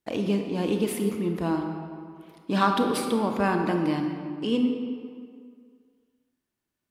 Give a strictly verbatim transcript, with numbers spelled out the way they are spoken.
Ikke, jeg har ikke set mine børn. Jeg har to store børn dengang. En